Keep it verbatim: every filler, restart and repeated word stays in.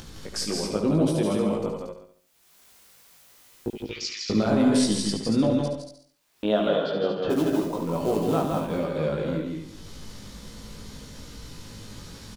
X-låtar, då måste man låta. Så det här är musik som på något eller som jag tror kommer att hålla den här över i